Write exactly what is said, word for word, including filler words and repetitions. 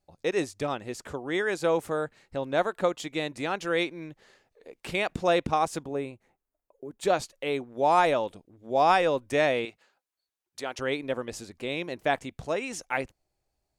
It is done. His career is over. He'll never coach again. DeAndre Ayton can't play possibly. Just a wild, wild day. DeAndre Ayton never misses a game. In fact, he plays, I